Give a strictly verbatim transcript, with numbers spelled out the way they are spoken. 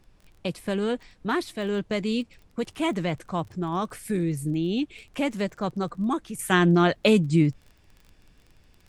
egyfelől, másfelől pedig, hogy kedvet kapnak főzni, kedvet kapnak Maki-szánnal együtt